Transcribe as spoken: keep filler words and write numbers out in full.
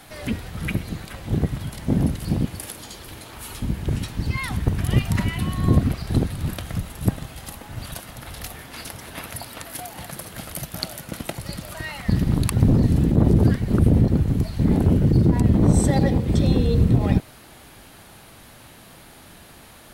seventeen point